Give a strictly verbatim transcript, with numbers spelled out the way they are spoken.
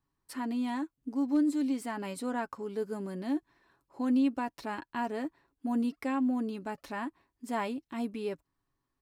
सानैया गुबुन जुलि जानाय जराखौ लोगो मोनो, हनी बाथ्रा आरो मनिका म'नी बाथ्रा, जाय आइ भि एफ।